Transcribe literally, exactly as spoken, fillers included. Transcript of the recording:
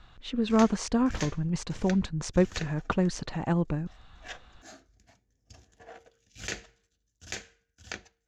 She was rather startled when Mister Thornton spoke to her close at her elbow.